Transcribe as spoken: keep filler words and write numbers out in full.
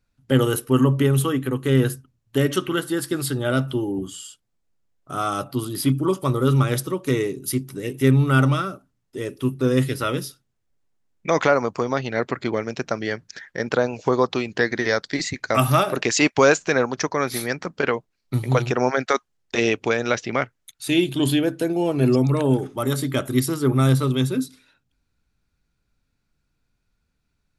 pero después lo pienso y creo que es, de hecho tú les tienes que enseñar a tus, a tus discípulos cuando eres maestro que si te- tienen un arma, eh, tú te dejes, ¿sabes? No, claro, me puedo imaginar porque igualmente también entra en juego tu integridad física, Ajá. porque sí, puedes tener mucho conocimiento, pero en Ujú. cualquier momento te pueden lastimar. Sí, inclusive tengo en el hombro varias cicatrices de una de esas veces.